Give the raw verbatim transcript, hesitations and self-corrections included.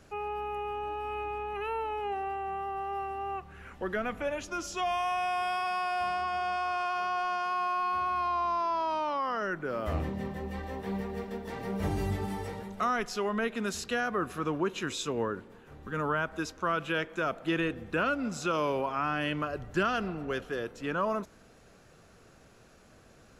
We're gonna finish the sword! Alright, so we're making the scabbard for the Witcher sword. We're gonna wrap this project up. Get it donezo. I'm done with it. You know what I'm saying?